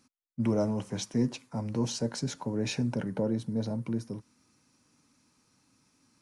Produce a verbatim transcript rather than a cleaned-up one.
Durant el festeig, ambdós sexes cobreixen territoris més amplis del que correspon.